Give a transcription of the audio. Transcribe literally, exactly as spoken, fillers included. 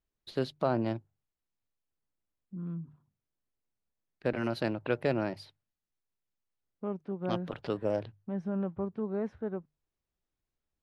Es España, Mm, pero no sé, no creo que no es. No, Portugal. Portugal. Me suena portugués, pero